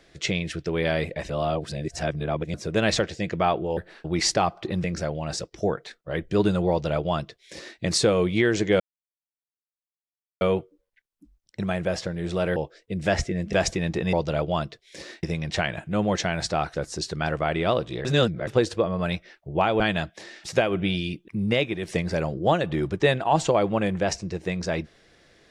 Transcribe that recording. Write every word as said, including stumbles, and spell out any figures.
change with the way I, I feel I was having it all begin. So then I start to think about, well, we stopped in things I want to support, right? Building the world that I want. And so years ago, in my investor newsletter, investing in investing into any world that I want, anything in China, no more China stock. That's just a matter of ideology. There's no place to put my money. Why would China? So that would be negative things I don't want to do. But then also I want to invest into things I